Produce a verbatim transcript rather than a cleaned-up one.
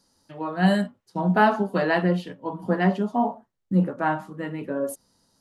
我们从班夫回来的时候，我们回来之后，那个班夫的那个